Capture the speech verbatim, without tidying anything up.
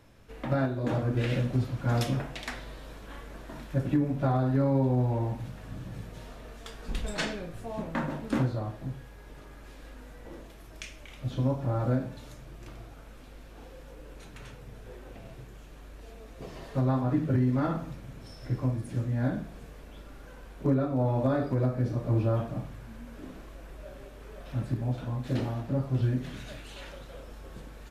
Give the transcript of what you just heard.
bello da vedere in questo caso. È più un taglio per avere il forno. Esatto. Faccio notare la lama di prima che condizioni è, quella nuova e quella che è stata usata. Anzi, mostro anche l'altra così